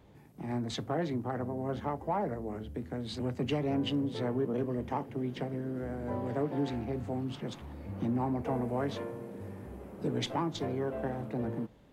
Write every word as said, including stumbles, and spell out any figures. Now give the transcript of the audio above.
And the surprising part of it was how quiet it was, because with the jet engines, uh, we were able to talk to each other uh, without using headphones, just in normal tone of voice. The response of the aircraft and the